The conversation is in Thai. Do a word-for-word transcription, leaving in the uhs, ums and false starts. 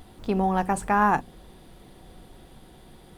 กี่โมงแล้วกัสก้า